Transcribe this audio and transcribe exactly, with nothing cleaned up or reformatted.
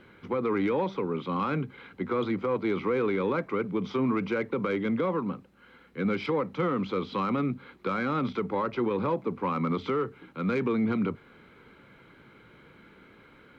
Whether he also resigned because he felt the Israeli electorate would soon reject the Begin government. In the short term, says Simon, Dayan's departure will help the prime minister, enabling him to